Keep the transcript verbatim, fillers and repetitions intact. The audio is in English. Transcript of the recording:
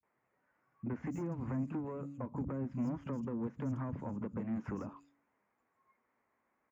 The city of Vancouver occupies most of the western half of the peninsula.